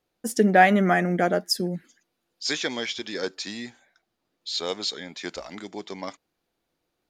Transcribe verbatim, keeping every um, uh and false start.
Was ist denn deine Meinung da dazu? Sicher möchte die I T serviceorientierte Angebote machen.